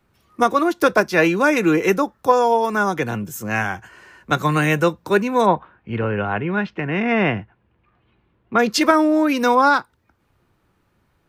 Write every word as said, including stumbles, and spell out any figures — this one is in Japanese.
まあこの人たちはいわゆる江戸っ子なわけなんですが、まあこの江戸っ子にもいろいろありましてね。まあ一番多いのは、